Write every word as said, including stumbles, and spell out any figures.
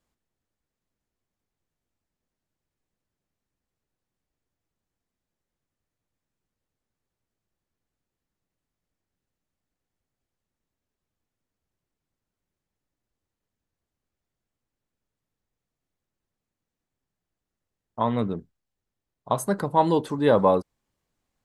Anladım. Aslında kafamda oturdu ya bazı.